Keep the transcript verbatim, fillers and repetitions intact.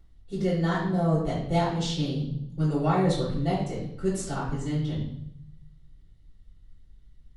He did not know that that machine, when the wires were connected, could stop his engine.